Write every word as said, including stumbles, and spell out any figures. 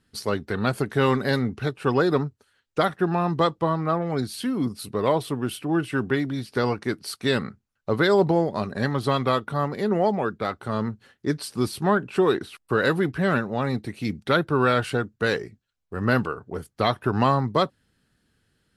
like dimethicone and petrolatum, Doctor Mom Butt Balm not only soothes, but also restores your baby's delicate skin. Available on Amazon dot com and Walmart dot com, it's the smart choice for every parent wanting to keep diaper rash at bay. Remember, with Doctor Mom Butt